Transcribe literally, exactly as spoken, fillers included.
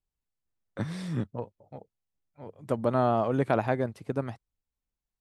أو- أو- طب انا اقول لك على حاجه، انت كده